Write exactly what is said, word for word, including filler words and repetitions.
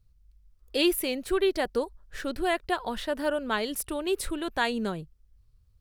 এই সেঞ্চুরিটা তো শুধু একটা অসাধারণ মাইলস্টোনই ছুঁল তাই নয়।